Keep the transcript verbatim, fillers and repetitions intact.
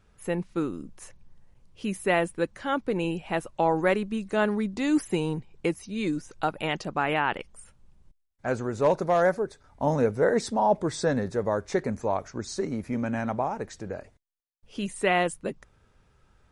Foods. He says the company has already begun reducing its use of antibiotics. As a result of our efforts, only a very small percentage of our chicken flocks receive human antibiotics today. He says the